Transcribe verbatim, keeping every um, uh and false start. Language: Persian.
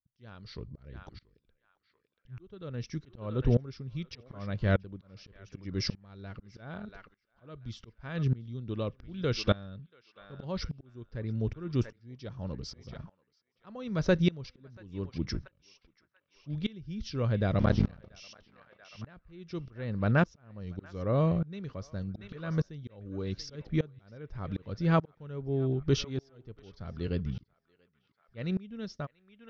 جمع شد برای گوگل. دو تا دانشجو که تا حالا تو عمرشون هیچ کار نکرده بودن و شپس تو جیبشون ملق میزد، حالا بیست و پنج میلیون دلار پول داشتن و باهاش بزرگترین موتور جستجوی جهان رو بسازن. اما این وسط یه مشکل بزرگ وجود داشت. گوگل هیچ راه درآمدی نداشت. نه پیج و برن و نه سرمایه گذارا نمیخواستن گوگل هم مثل یاهو و اکسایت بیاد بنر تبلیغاتی هوا کنه و بشه یه سایت پر تبلیغ دیگه. یعنی میدونستم